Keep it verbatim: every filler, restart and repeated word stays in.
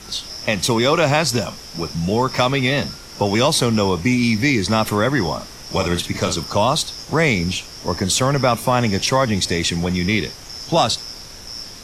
and Toyota has them, with more coming in. But we also know a B E V is not for everyone, whether it's because of cost, range, or concern about finding a charging station when you need it. Plus,